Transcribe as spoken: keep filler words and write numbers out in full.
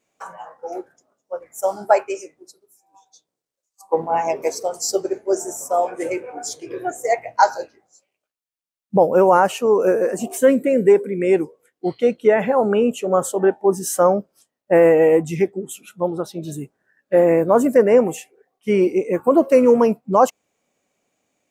Outra tipo de conexão não vai ter recurso do FUST, como a questão de sobreposição de recursos. O que você acha disso? Bom, eu acho... A gente precisa entender primeiro o que, que é realmente uma sobreposição é, de recursos, vamos assim dizer. É, nós entendemos que é, quando eu tenho uma... Nós